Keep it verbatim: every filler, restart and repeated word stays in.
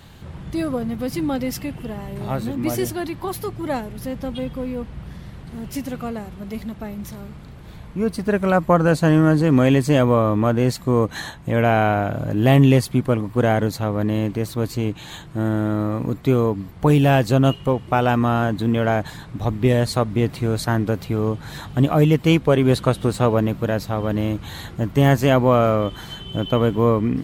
त्यो भनेपछि मधेसकै कुरा आयो। विशेष गरी कस्तो कुराहरू चाहिँ तपाईँको यो चित्रकलाहरूमा देख्न पाइन्छ? यो चित्रकला प्रदर्शनीमा चाहिँ मैले चाहिँ अब मधेसको एउटा ल्यान्डलेस पिपलको कुराहरू छ भने त्यसपछि त्यो पहिला जनक पालामा जुन एउटा भव्य सभ्य थियो, शान्त थियो, अनि अहिले त्यही परिवेश कस्तो छ भन्ने कुरा छ भने त्यहाँ चाहिँ अब तपाईँको